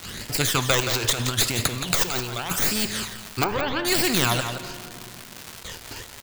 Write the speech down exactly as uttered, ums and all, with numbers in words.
coś obejrzeć odnośnie komiksu, animacji. Mam wrażenie, że nie, ale